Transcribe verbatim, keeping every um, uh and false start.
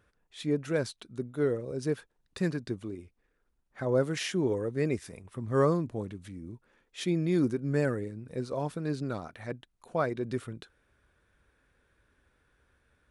She addressed the girl as if tentatively. However sure of anything from her own point of view, she knew that Marian, as often as not, had quite a different